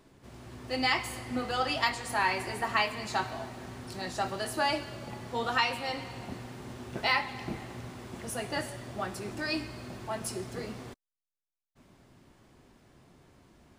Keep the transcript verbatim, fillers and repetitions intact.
The next mobility exercise is the Heisman Shuffle. So you're going to shuffle this way, pull the Heisman, back, just like this. One, two, three, one, two, three.